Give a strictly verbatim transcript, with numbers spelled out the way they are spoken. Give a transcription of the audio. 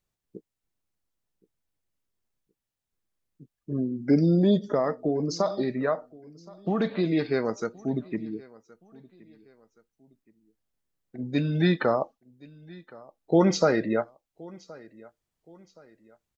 दिल्ली का कौन सा एरिया फूड के लिए फेमस है, फूड के लिए? दिल्ली का कौन सा एरिया